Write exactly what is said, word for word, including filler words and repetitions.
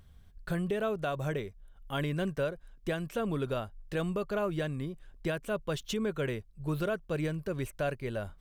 खंडेराव दाभाडे आणि नंतर त्यांचा मुलगा त्र्यंबकराव यांनी त्याचा पश्चिमेकडे गुजरातपर्यंत विस्तार केला.